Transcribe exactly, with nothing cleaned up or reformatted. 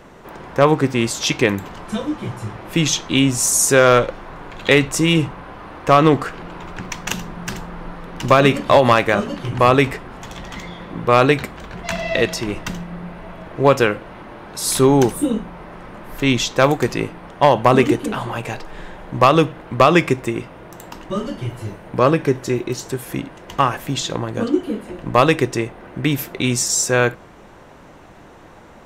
Tavuketi is chicken. Fish is uh, eti tanuk. Balik. Oh my god. Balik. Balik eti. Water. Su. Fish. Tavuketi. Oh, baliketi. Oh my god. Baluk. Baliketi. Baliketi is the fish. Ah, fish. Oh my god. Baliketi. Beef is uh,